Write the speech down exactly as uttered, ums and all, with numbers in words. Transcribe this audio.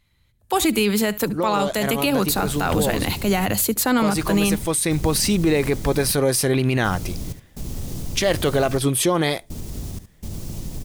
positiiviset palautteet ja kehut saattaa usein ehkä jäädä sit sanomatta. Quasi come niin. se fosse impossibile che potessero essere eliminati. Certo che la presunzione